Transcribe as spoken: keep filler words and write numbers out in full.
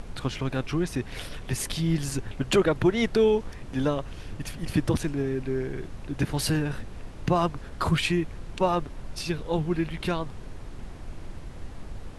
Quand je le regarde jouer, c'est les skills, le joga bonito. Il est là, il, il fait danser le, le, le défenseur. Bam, crochet, bam, tire, enroulé lucarne.